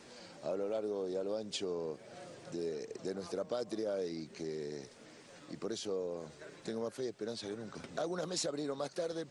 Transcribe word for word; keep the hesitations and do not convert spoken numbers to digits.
a lo largo y a lo ancho de, de nuestra patria y que y por eso tengo más fe y esperanza que nunca. Algunas mesas abrieron más tarde.